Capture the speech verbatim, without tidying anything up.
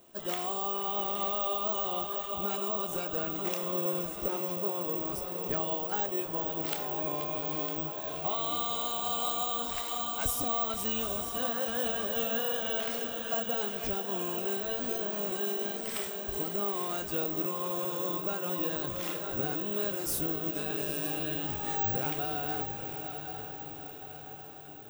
منو زدن گفتم باز یا علی مولا آه از سازی و بدم کمونه خدا اجل رو برای من مرسونه رمم